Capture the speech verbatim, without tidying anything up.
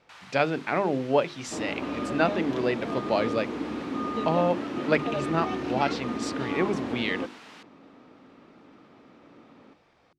doesn't I don't know what he's saying. It's nothing related to football. He's like, oh, like he's not watching the screen. It was weird.